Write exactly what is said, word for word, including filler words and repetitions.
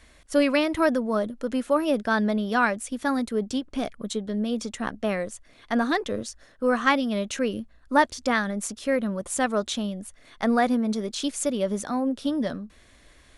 So he ran toward the wood, but before he had gone many yards, he fell into a deep pit which had been made to trap bears, and the hunters, who were hiding in a tree, leapt down and secured him with several chains, and led him into the chief city of his own kingdom.